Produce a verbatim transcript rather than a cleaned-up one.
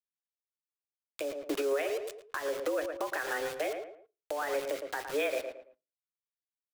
Es llueix a les dues bocamànides o a les espatlleres.